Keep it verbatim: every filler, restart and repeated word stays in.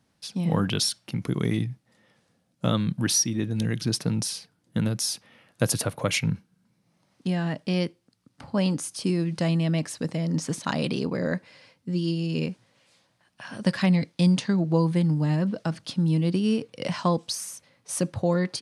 yeah. or just completely um, receded in their existence? And that's that's a tough question. Yeah, it points to dynamics within society where the uh, the kind of interwoven web of community helps support